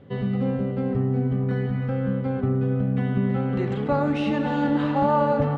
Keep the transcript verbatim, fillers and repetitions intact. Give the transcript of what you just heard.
Devotion and heart.